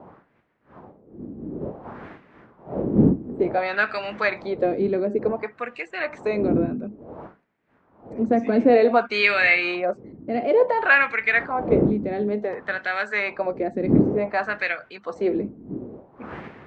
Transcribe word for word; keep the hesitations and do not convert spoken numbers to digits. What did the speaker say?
Sí, comiendo como un puerquito. Y luego así como que, ¿por qué será que estoy engordando? O sea, ¿cuál será el motivo de ellos? Era, era tan raro porque era como que literalmente tratabas de como que hacer ejercicio en casa, pero imposible.